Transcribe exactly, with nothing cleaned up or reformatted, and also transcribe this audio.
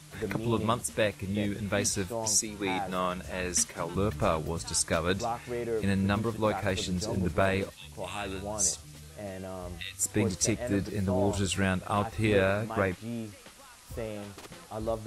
a couple of months back, a new invasive seaweed known as Caulerpa was discovered in a number of locations in the Bay of Islands. It's been detected in the waters around Aotea, Great